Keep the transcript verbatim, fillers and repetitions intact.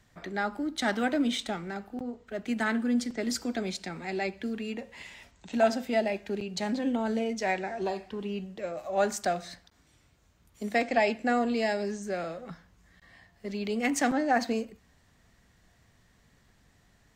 నాకు చదవటం ఇష్టం, నాకు ప్రతి దాని గురించి తెలుసుకోవటం ఇష్టం. I like to read philosophy, I like to read general knowledge, I like to read all stuff. In fact right now only I was reading and someone asked me,